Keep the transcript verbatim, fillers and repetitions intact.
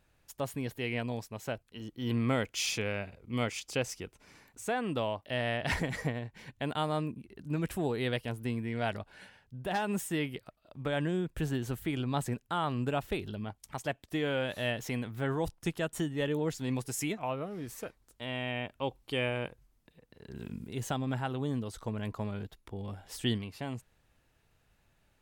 snedsteg jag någonsin har sett i, i merch, uh, merch-träsket. Sen då, eh, en annan, nummer två i veckans Ding Ding Värld då. Danzig börjar nu precis att filma sin andra film. Han släppte ju eh, sin Verotica tidigare i år som vi måste se. Ja, det har vi sett. Eh, och eh, i samband med Halloween då så kommer den komma ut på streamingtjänst.